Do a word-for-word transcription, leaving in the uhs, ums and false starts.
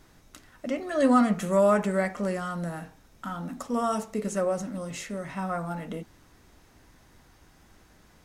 I didn't really want to draw directly on the, on the cloth because I wasn't really sure how I wanted to